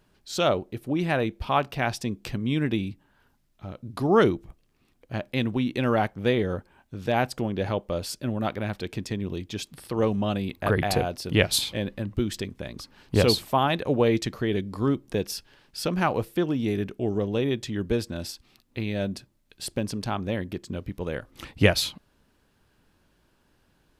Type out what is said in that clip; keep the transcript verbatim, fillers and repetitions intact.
So if we had a podcasting community uh, group uh, and we interact there, that's going to help us, and we're not going to have to continually just throw money at Great ads and, yes. and, and boosting things. Yes. So find a way to create a group that's somehow affiliated or related to your business and spend some time there and get to know people there. Yes.